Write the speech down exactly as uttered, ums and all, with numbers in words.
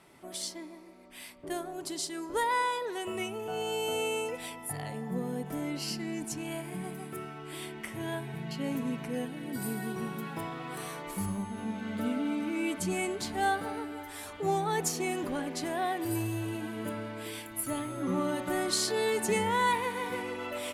不是都只是为了你，在我的世界刻着一个你，风雨兼程我牵挂着你，在我的世界